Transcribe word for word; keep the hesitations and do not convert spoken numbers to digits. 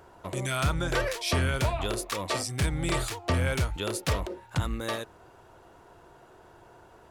این همه شعرم چیزی نمیخواد برم همه